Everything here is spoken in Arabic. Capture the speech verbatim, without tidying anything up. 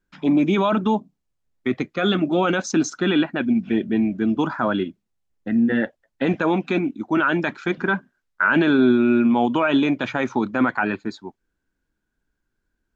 ان دي برضو بتتكلم جوه نفس السكيل اللي احنا بن بن بندور حواليه. ان انت ممكن يكون عندك فكره عن الموضوع اللي انت شايفه قدامك على الفيسبوك،